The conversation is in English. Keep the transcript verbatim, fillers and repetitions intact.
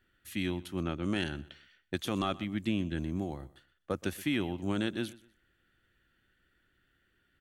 field to another man. It shall not be redeemed any more. But the field, when it is